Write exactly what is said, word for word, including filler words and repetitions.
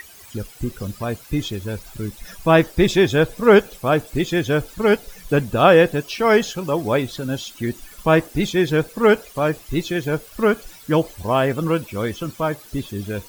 You pick on five pieces of fruit, five pieces of fruit, five pieces of fruit, the diet of choice for the wise and astute. Five pieces of fruit, five pieces of fruit, you'll thrive and rejoice on five pieces of